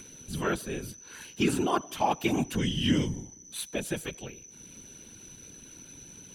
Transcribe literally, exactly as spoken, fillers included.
verses, he's not talking to you specifically.